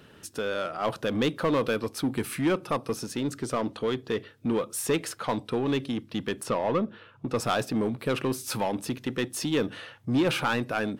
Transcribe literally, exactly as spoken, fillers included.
Der, auch der Mechaner, der dazu geführt hat, dass es insgesamt heute nur sechs Kantone gibt, die bezahlen und das heißt im Umkehrschluss zwanzig, die beziehen. Mir scheint ein